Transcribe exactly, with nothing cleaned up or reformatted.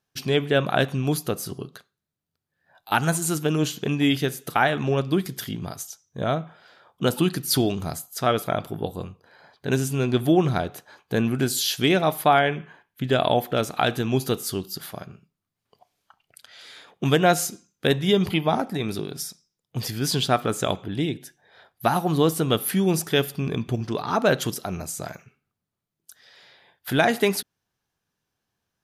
schnell wieder im alten Muster zurück. Anders ist es, wenn du, wenn du dich jetzt drei Monate durchgetrieben hast, ja, und das durchgezogen hast, zwei bis drei Mal pro Woche, dann ist es eine Gewohnheit, dann würde es schwerer fallen, wieder auf das alte Muster zurückzufallen. Und wenn das bei dir im Privatleben so ist, und die Wissenschaft hat das ja auch belegt, warum soll es denn bei Führungskräften im Punkto Arbeitsschutz anders sein? Vielleicht denkst du,